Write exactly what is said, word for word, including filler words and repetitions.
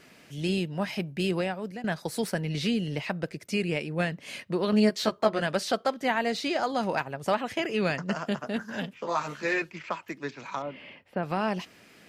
لمحبي ويعود لنا خصوصا الجيل اللي حبك كتير يا إيوان بأغنية شطبنا، بس شطبتي على شيء الله أعلم. صباح الخير إيوان. صباح الخير، كيف صحتك؟ ماشي الحال؟ صباح